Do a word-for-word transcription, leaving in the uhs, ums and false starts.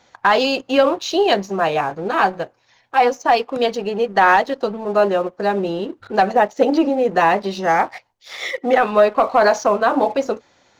Aí, e eu não tinha desmaiado, nada. Aí eu saí com minha dignidade, todo mundo olhando pra mim, na verdade sem dignidade já. Minha mãe com o coração na mão, pensando